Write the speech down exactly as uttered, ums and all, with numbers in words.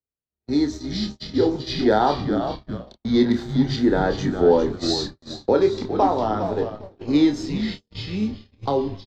resiste ao diabo e ele fugirá de vós. Olha que palavra, resistir ao